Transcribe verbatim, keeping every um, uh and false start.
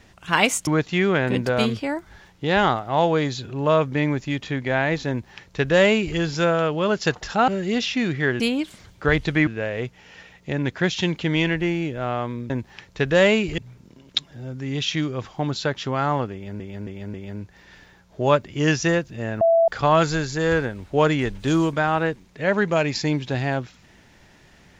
Heist. With you and good to um, be here. Yeah, always love being with you two guys. And today is, uh, well, it's a tough issue here. Steve. Great to be today in the Christian community. Um, and today, uh, the issue of homosexuality and the, and the, and the, and what is it and what causes it and what do you do about it? Everybody seems to have